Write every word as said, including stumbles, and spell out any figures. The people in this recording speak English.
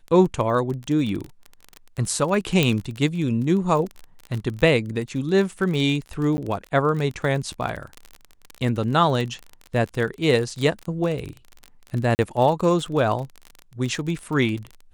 O-Tar would do you. And so I came to give you new hope and to beg that you live for me through whatever may transpire, in the knowledge that there is yet the way, and that if all goes well, we shall be freed